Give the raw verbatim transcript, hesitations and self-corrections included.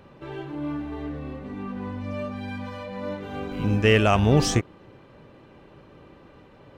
De la música.